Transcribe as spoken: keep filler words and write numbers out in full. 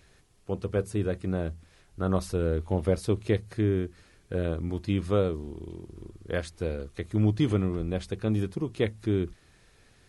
pontapé de saída aqui na, na nossa conversa, o que é que uh, motiva esta, o que é que o motiva nesta candidatura, o que é que